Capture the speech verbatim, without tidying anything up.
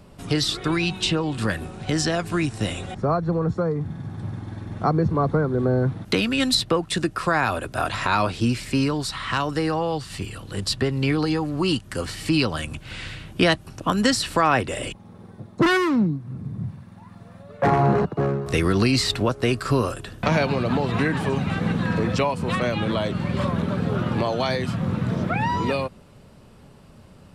His three children, his everything. So I just want to say, I miss my family, man. Damien spoke to the crowd about how he feels, how they all feel. It's been nearly a week of feeling. Yet, on this Friday, they released what they could. I have one of the most beautiful and joyful family, like my wife, love.